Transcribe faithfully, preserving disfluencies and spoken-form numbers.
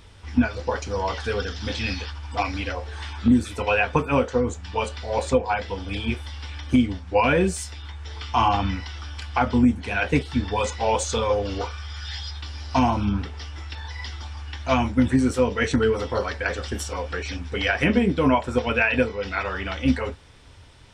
not the parts of the law because they would have mentioned in the um, you know, news and stuff like that. Plus, Electros was also, I believe, he was, um, I believe again, I think he was also, um, um, in Frieza Celebration, but he wasn't part of like the actual fifth celebration. But yeah, him being thrown off and stuff like that, it doesn't really matter, you know, Inko